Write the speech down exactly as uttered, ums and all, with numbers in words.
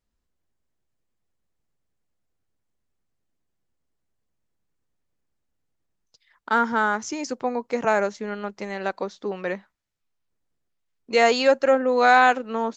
Ajá, sí, supongo que es raro si uno no tiene la costumbre. De ahí otro lugar, no